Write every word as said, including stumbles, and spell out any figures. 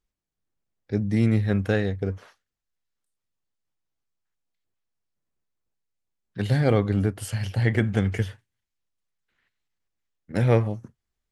اديني هنتايه كده. لا يا راجل، ده انت سهلتها جدا كده. اه.